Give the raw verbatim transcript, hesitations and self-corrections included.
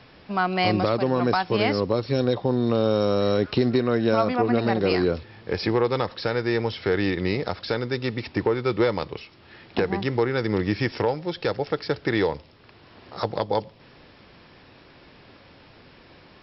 Με τα άτομα με σφαιρινοπάθεια έχουν ε, κίνδυνο για πρόβλημα, πρόβλημα με την καρδιά. καρδιά. Ε, σίγουρα όταν αυξάνεται η αιμοσφαιρίνη, αυξάνεται και η πηχτικότητα του αίματος. Και uh -huh. από εκεί μπορεί να δημιουργηθεί θρόμβος και απόφραξη αρτηριών. Από, από,